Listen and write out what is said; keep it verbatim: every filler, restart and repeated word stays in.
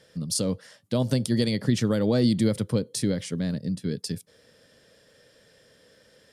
them. So don't think you're getting a creature right away. You do have to put two extra mana into it to